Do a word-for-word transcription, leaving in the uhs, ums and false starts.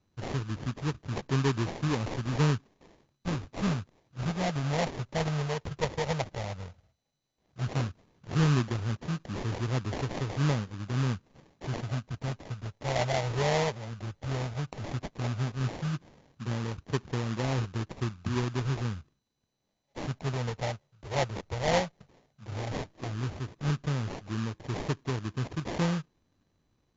chef de secours qui se tombait dessus en se disant « Hum, hum, dix ans de mort, c'est pas le moment tout à fait remarquable. » Enfin, rien ne garantit qu'il s'agira de chercheurs humains, évidemment. Ce seront peut-être des calamars ou des pieuvres qui s'exprimeront ainsi dans leur propre langage d'être doués de raison. Ce que l'on est en droit d'espérer, grâce à l'effet intense de notre secteur de construction,